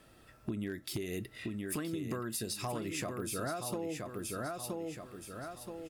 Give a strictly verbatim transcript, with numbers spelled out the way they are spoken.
when you're a kid. When you're Flaming a kid. Bird says holiday Flaming shoppers are asshole. Shoppers are asshole. Shoppers are asshole.